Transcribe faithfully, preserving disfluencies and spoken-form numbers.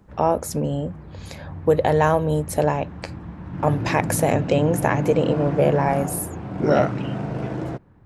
ask me would allow me to like unpack certain things that I didn't even realize were